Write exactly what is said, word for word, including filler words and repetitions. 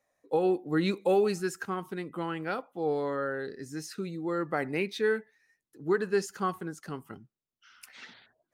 oh, were you always this confident growing up, or is this who you were by nature? Where did this confidence come from?